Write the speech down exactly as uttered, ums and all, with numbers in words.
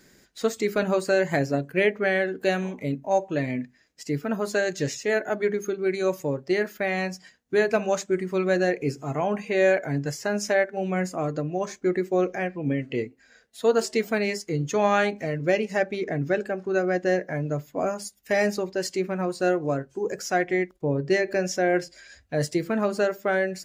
So Stephen Hauser has a great welcome in Auckland. Stephen Hauser just shared a beautiful video for their fans where the most beautiful weather is around here and the sunset moments are the most beautiful and romantic. So the Stephen is enjoying and very happy and welcome to the weather, and the first fans of the Stephen Hauser were too excited for their concerts. As Stephen Hauser fans